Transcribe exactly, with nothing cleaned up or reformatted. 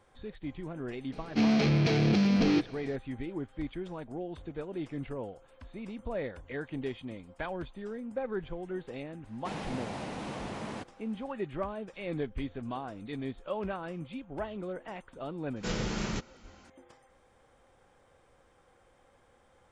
sixty-two eighty-five This great S U V with features like roll stability control, C D player, air conditioning, power steering, beverage holders, and much more. Enjoy the drive and the peace of mind in this oh nine Jeep Wrangler X Unlimited.